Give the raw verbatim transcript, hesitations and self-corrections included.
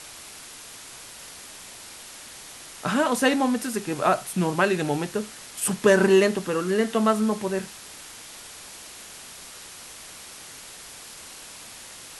Ajá, o sea, hay momentos de que va normal y de momento súper lento, pero lento más no poder.